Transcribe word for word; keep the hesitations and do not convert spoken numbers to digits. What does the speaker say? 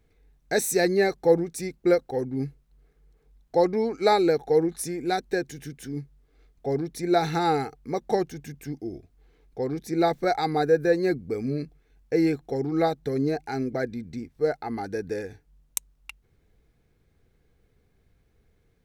Esia nye kɔɖuti kple kɔɖu. Kɔɖu la le kɔɖuti la te tututu. Kɔɖuti la hã mekɔ tututu o. Kɔɖuti la ƒe amadede nye gbemu eye kɔɖu la tɔ nye aŋgbaɖiɖi ƒe amadede.